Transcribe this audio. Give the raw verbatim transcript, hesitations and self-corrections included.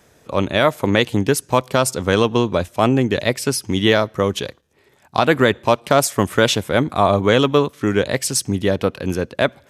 on air for making this podcast available by funding the Access Media project. Other great podcasts from Fresh F M are available through the access media dot n z app